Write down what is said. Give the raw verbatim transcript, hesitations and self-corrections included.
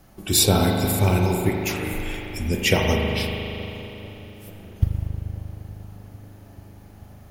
decide the final victory in the challenge.